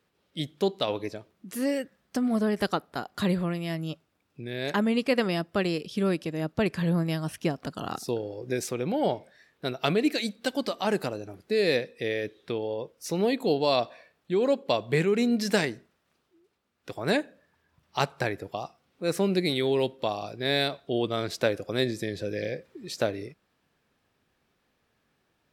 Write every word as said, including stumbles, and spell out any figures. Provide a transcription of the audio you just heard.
行っとったわけじゃん。ずっと戻りたかったカリフォルニアに。ね。アメリカでもやっぱり広いけどやっぱりカリフォルニアが好きだったから。そうでそれもなんだアメリカ行ったことあるからじゃなくて、えー、っとその以降はヨーロッパベルリン時代とかねあったりとか。でその時にヨーロッパね横断したりとかね自転車でしたり。